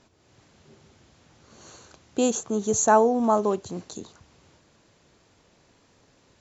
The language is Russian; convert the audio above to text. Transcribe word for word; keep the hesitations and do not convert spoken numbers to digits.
песня есаул молоденький